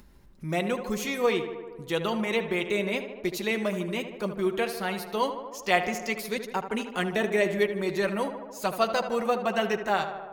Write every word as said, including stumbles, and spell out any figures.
ਮੈਨੂੰ ਖੁਸ਼ੀ ਹੋਈ ਜਦੋਂ ਮੇਰੇ ਬੇਟੇ ਨੇ ਪਿਛਲੇ ਮਹੀਨੇ ਕੰਪਿਊਟਰ ਸਾਇੰਸ ਤੋਂ ਸਟੈਟਿਸਟਿਕਸ ਵਿੱਚ ਆਪਣੀ ਅੰਡਰਗ੍ਰੈਜੁਏਟ ਮੇਜਰ ਨੂੰ ਸਫ਼ਲਤਾਪੂਰਵਕ ਬਦਲ ਦਿੱਤਾ।